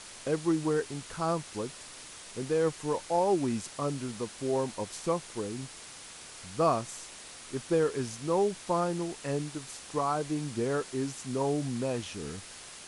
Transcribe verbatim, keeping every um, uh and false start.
everywhere in conflict, and therefore always under the form of suffering. Thus, if there is no final end of striving, there is no measure